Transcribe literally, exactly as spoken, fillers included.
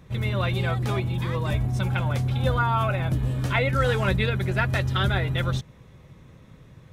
me like, you know, could you do a, like some kind of like peel out, and I didn't really want to do that because at that time I had never